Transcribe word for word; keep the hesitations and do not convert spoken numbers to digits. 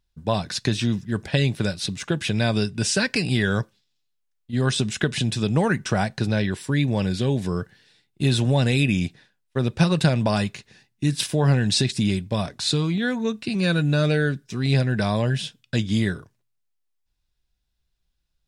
bucks because you you're paying for that subscription. Now the the second year, your subscription to the Nordic Track, because now your free one is over, is one hundred eighty dollars. For the Peloton bike, it's four hundred sixty-eight bucks. So you're looking at another three hundred dollars a year.